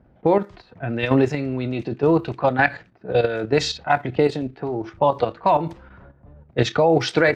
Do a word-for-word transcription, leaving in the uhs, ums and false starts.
port, and the only thing we need to do to connect uh, this application to spot dot com is go straight